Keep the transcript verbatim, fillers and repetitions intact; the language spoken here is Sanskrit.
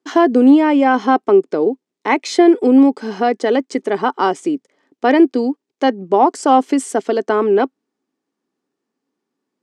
सः दुनियायाः पङ्क्तौ एक्शन् उन्मुखः चलच्चित्रः आसीत्, परन्तु तत् बाक्स् आफिस् सफलतां न प्राप्नोत्।